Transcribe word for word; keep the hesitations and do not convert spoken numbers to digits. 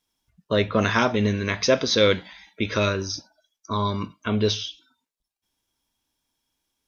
like going to happen in the next episode, because um, I'm just